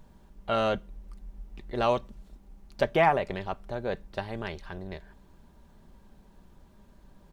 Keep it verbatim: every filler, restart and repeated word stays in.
เออแล้วจะแก้อะไรกันไหมครับถ้าเกิดจะให้ใหม่อีกครั้งนึงเนี่ย